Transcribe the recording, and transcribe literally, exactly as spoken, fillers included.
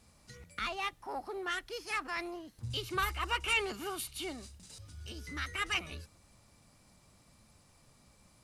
Eierkuchen mag ich aber nicht. Ich mag aber keine Würstchen. Ich mag aber nicht.